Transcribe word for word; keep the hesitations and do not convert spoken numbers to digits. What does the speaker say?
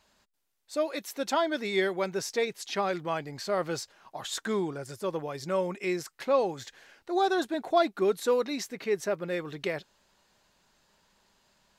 So it's the time of the year when the state's childminding service, or school as it's otherwise known, is closed. The weather's been quite good, so at least the kids have been able to get